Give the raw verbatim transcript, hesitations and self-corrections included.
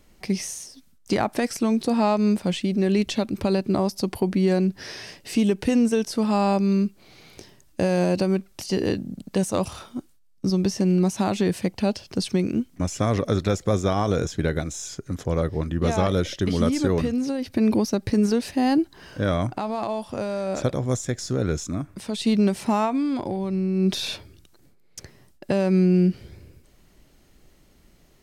die Abwechslung zu haben, verschiedene Lidschattenpaletten auszuprobieren, viele Pinsel zu haben, äh, damit das auch so ein bisschen Massageeffekt hat, das Schminken. Massage, also das Basale ist wieder ganz im Vordergrund, die basale ja, Stimulation. Ich liebe Pinsel, ich bin ein großer Pinselfan. Ja. Aber auch... Äh, es hat auch was Sexuelles, ne? Verschiedene Farben und ähm,